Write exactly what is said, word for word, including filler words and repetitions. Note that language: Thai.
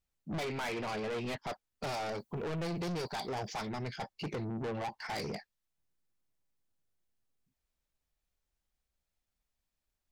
ใหม่ๆหน่อยอะไรเงี้ยครับเอ่อคุณอ้วนได้ได้มีโอกาสลองฟังบ้างไหมครับที่เป็นวงร็อกไทยอ่ะ